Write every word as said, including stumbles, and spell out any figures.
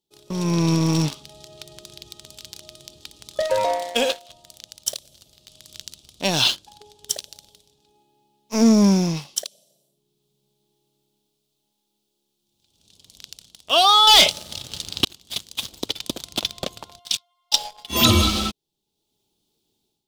Hmm. Eh. Yeah. Hmm. Oi!